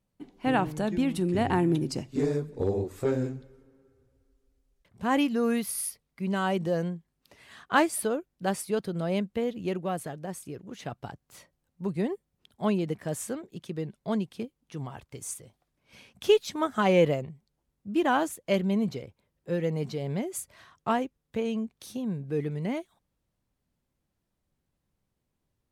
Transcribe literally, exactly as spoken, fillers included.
Her hafta bir cümle Ermenice. Parilus, günaydın. Այսօր dix noyember iki bin on iki şapat. Bugün on yedi Kasım iki bin on iki Cumartesi. Kiçmi hayeren, biraz Ermenice öğreneceğimiz Ay Pen Kim bölümüne